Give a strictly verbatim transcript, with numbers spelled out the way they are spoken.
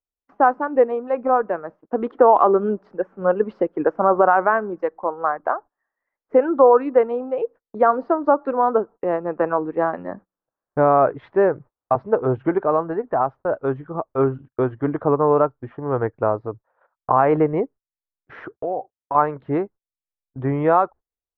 İstersen deneyimle gör demesi. Tabii ki de o alanın içinde sınırlı bir şekilde sana zarar vermeyecek konularda. Senin doğruyu deneyimleyip yanlıştan uzak durmana da e, neden olur yani. Ya işte aslında özgürlük alanı dedik de aslında özgür, öz, özgürlük alanı olarak düşünmemek lazım. Ailenin şu, o anki dünya